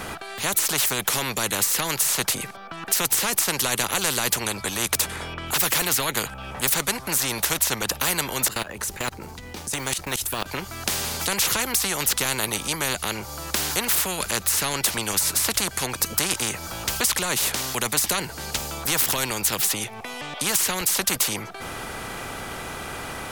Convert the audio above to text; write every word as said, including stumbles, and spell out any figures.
Herzlich willkommen bei der Sound City. Zurzeit sind leider alle Leitungen belegt. Aber keine Sorge, wir verbinden Sie in Kürze mit einem unserer Experten. Sie möchten nicht warten? Dann schreiben Sie uns gerne eine E-Mail an info at sound city punkt de. Bis gleich oder bis dann. Wir freuen uns auf Sie. Ihr Sound City Team.